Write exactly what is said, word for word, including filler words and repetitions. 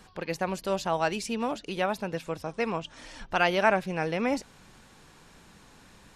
porque estamos todos ahogadísimos y ya bastante esfuerzo hacemos para llegar al final de mes.